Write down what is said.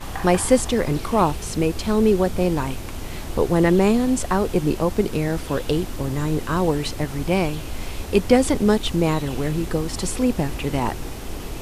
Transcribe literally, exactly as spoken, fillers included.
My sister and Crofts may tell me what they like, but when a man's out in the open air for eight or nine hours every day, it doesn't much matter where he goes to sleep after that.